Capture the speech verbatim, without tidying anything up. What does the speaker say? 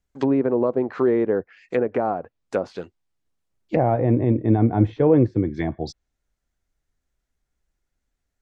believe in a loving creator and a God, Dustin. Yeah, and and, and I'm, I'm showing some examples